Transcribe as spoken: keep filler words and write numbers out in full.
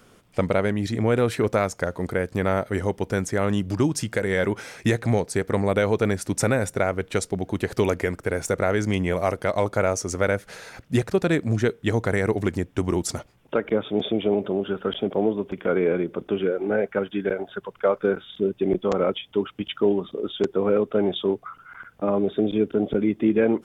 Tam právě míří i moje další otázka, konkrétně na jeho potenciální budoucí kariéru. Jak moc je pro mladého tenistu cenné strávit čas po boku těchto legend, které jste právě zmínil, Arka, Alcaraz, Zverev. Jak to tedy může jeho kariéru ovlivnit do budoucna? Tak já si myslím, že mu to může strašně pomoct do té kariéry, protože ne každý den se potkáte s těmito hráči, tou špičkou světového tenisu. A myslím si, že ten celý týden